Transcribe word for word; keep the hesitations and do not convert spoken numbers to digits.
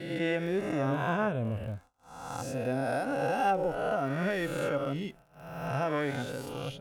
I mute. Ja, här är borta. Så den är borta. Nu är ju försöka ny. Det här var ju kanske